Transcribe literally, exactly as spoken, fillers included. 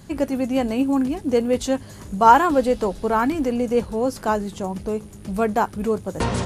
ਗਤੀਵਿਧੀਆਂ ਨਹੀਂ ਹੋਣਗੀਆਂ। ਦਿਨ ਵਿੱਚ ਬਾਰਾਂ ਵਜੇ ਤੋਂ ਪੁਰਾਣੀ ਦਿੱਲੀ ਦੇ ਹੌਜ਼ ਕਾਜ਼ੀ ਚੌਂਕ ਤੋਂ ਵੱਡਾ ਵਿਰੋਧ ਪ੍ਰਦਰਸ਼ਨ